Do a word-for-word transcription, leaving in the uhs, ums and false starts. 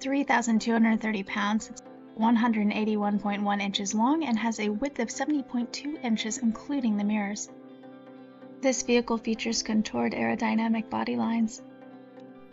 three thousand two hundred thirty pounds. It's one hundred eighty-one point one inches long and has a width of seventy point two inches, including the mirrors. This vehicle features contoured aerodynamic body lines.